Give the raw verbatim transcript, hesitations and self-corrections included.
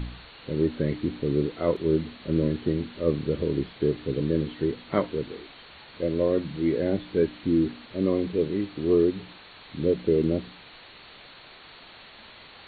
And we thank you for the outward anointing of the Holy Spirit for the ministry outwardly. And Lord, we ask that you anoint every word, that there must